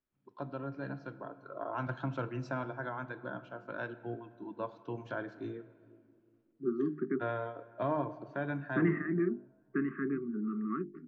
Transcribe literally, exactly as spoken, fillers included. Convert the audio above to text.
لا قدر الله تلاقي نفسك بعد عندك خمسة وأربعين سنة ولا حاجة، وعندك بقى مش عارف قلب وض- وضغط ومش عارف ايه. بالظبط كده. اه، ففعلا تاني حاول. حاجة تاني حاجة من الممنوعات